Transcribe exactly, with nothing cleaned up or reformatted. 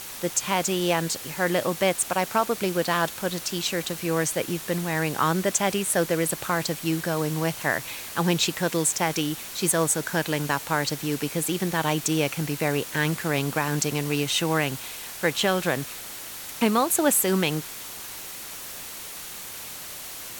the teddy and her little bits, but I probably would add, put a t-shirt of yours that you've been wearing on the teddy, so there is a part of you going with her. And when she cuddles Teddy, she's also cuddling that part of you, because even that idea can be very anchoring, grounding and reassuring for children. I'm also assuming